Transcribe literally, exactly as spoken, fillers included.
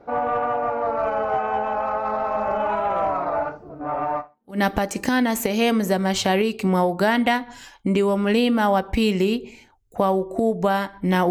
Unapatikana sehemu za mashariki mwa Uganda, ndio mlima wa pili kwa ukubwa na